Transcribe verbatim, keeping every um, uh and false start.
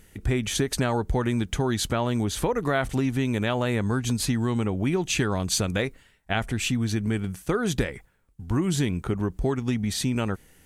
Page Six now reporting that Tori Spelling was photographed leaving an L A emergency room in a wheelchair on Sunday after she was admitted Thursday. Bruising could reportedly be seen on her